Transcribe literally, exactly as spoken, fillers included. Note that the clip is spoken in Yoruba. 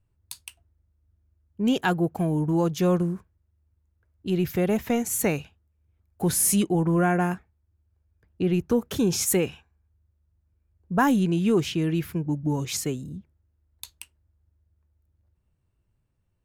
Ní aago kan òru ọjọ́rú, ìrì-fẹ́ẹ́rẹ́fẹ́ ń sẹ̀, kò sí òru rárá, ìrì tó kì í sẹ̀. Báyìí ni yóò ṣe rí fún gbogbo ọ̀sẹ̀ yìí.